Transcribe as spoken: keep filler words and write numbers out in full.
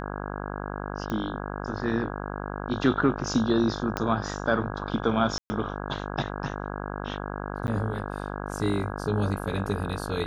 Sí, entonces, y yo creo que sí, yo disfruto más estar un poquito más solo. Sí, somos diferentes en eso.